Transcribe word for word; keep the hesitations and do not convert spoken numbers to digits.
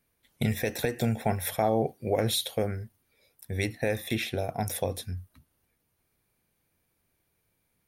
In Vertretung von Frau Wallström wird Herr Fischler antworten.